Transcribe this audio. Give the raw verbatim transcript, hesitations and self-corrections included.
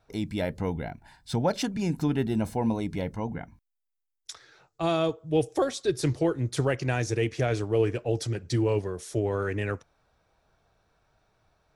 A P I program. So what should be included in a formal A P I program? Uh, well, first, it's important to recognize that A P Is are really the ultimate do-over for an enterprise.